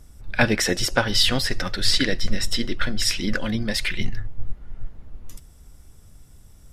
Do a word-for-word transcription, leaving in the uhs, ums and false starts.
Avec sa disparition s'éteint aussi la dynastie des Přemyslides en ligne masculine.